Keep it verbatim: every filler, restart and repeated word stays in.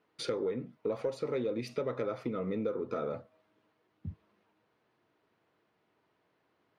següent, la força reialista va quedar finalment derrotada.